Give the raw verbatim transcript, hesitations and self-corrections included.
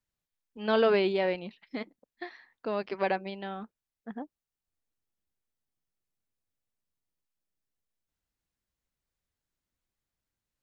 No lo veía venir. Como que para mí no. Ajá.